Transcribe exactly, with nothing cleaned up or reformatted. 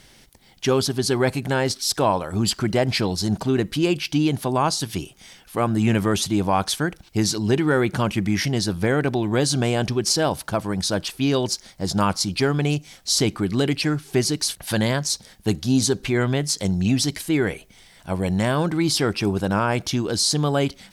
Joseph is a recognized scholar whose credentials include a P H D in philosophy from the University of Oxford. His literary contribution is a veritable resume unto itself, covering such fields as Nazi Germany, sacred literature, physics, finance, the Giza pyramids, and music theory. A renowned researcher with an eye to assimilate